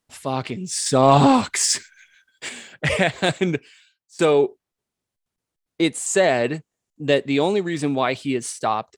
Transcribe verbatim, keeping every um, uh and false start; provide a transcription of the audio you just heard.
fucking sucks. And so it's said that the only reason why he has stopped